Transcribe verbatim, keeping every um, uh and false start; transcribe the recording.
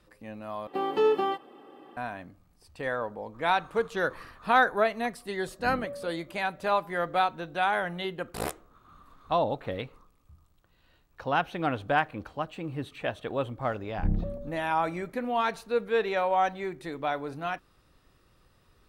you know. Time. It's terrible. God put your heart right next to your stomach so you can't tell if you're about to die or need to. Oh, okay. Collapsing on his back and clutching his chest. It wasn't part of the act. Now, you can watch the video on YouTube. I was not.